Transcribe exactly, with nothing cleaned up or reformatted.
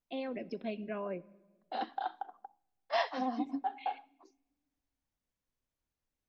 eo để chụp hình rồi.